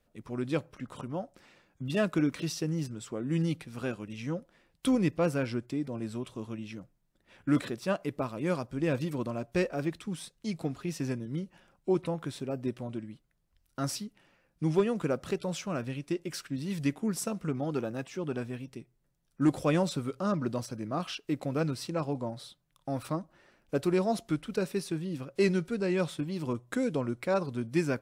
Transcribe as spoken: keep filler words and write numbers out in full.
Et pour le dire plus crûment, bien que le christianisme soit l'unique vraie religion, tout n'est pas à jeter dans les autres religions. Le chrétien est par ailleurs appelé à vivre dans la paix avec tous, y compris ses ennemis, autant que cela dépend de lui. Ainsi, nous voyons que la prétention à la vérité exclusive découle simplement de la nature de la vérité. Le croyant se veut humble dans sa démarche et condamne aussi l'arrogance. Enfin, la tolérance peut tout à fait se vivre, et ne peut d'ailleurs se vivre que dans le cadre de désaccords